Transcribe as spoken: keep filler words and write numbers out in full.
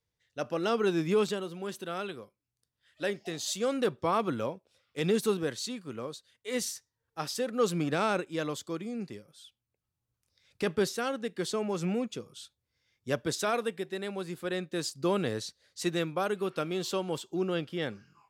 La palabra de Dios ya nos muestra algo. La intención de Pablo en estos versículos es hacernos mirar y a los corintios que a pesar de que somos muchos y a pesar de que tenemos diferentes dones, sin embargo también somos uno en ¿quién?